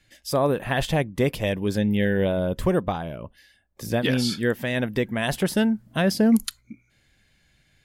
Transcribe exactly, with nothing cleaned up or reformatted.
Saw that hashtag dickhead was in your uh, Twitter bio. Does that yes. mean you're a fan of Dick Masterson, I assume?